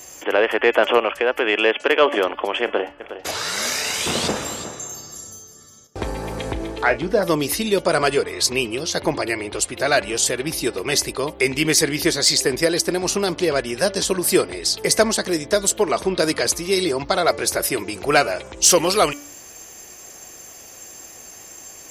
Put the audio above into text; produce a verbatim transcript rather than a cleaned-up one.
De la D G T tan solo nos queda pedirles precaución, como siempre. siempre. Ayuda a domicilio para mayores, niños, acompañamiento hospitalario, servicio doméstico. En Dime Servicios Asistenciales tenemos una amplia variedad de soluciones. Estamos acreditados por la Junta de Castilla y León para la prestación vinculada. Somos la única...